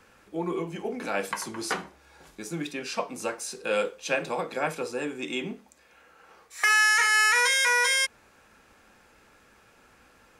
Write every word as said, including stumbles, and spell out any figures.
ohne irgendwie umgreifen zu müssen. Jetzt nehme ich den Schottensax äh, Chanter, greife dasselbe wie eben.